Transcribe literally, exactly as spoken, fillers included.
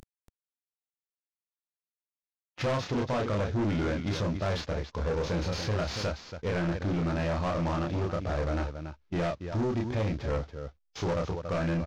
Charles tuli paikalle hyllyen ison päistärikkohevosensa selässä eräänä kylmänä ja harmaana iltapäivänä, ja Bloody Painter, suoratukkainen,